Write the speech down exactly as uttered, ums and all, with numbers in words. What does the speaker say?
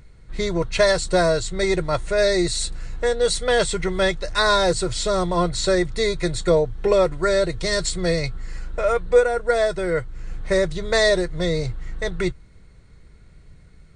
He will chastise me to my face, and this message will make the eyes of some unsaved deacons go blood red against me. Uh, but I'd rather have you mad at me and be